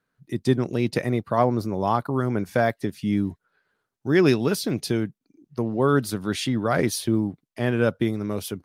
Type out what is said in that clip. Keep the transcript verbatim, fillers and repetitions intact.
it didn't lead to any problems in the locker room. In fact, if you really listen to the words of Rashee Rice, who ended up being the most